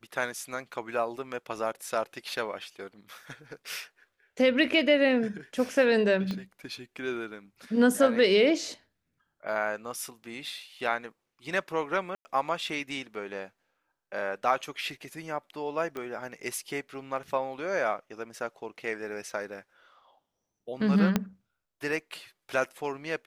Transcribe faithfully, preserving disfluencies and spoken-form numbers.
Bir tanesinden kabul aldım ve pazartesi artık işe başlıyorum. Tebrik ederim. Çok sevindim. Teşekkür, teşekkür ederim. Nasıl Yani bir iş? e, nasıl bir iş? Yani yine programmer ama şey değil böyle. e, daha çok şirketin yaptığı olay böyle hani escape room'lar falan oluyor ya ya da mesela korku evleri vesaire. Hı hı. Onların direkt platformu yapıyor.